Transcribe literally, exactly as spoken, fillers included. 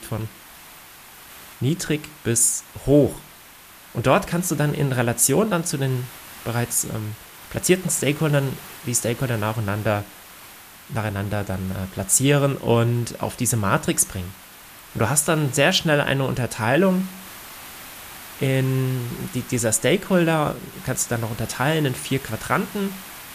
von niedrig bis hoch. Und dort kannst du dann in Relation dann zu den bereits ähm, platzierten Stakeholdern die Stakeholder nacheinander, nacheinander dann äh, platzieren und auf diese Matrix bringen. Und du hast dann sehr schnell eine Unterteilung in die, dieser Stakeholder, kannst du dann noch unterteilen in vier Quadranten.